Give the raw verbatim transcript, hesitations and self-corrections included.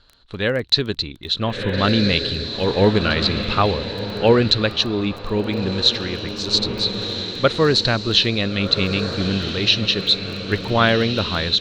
for their activity is not for money-making or organizing power or intellectually probing the mystery of existence, but for establishing and maintaining human relationships requiring the highest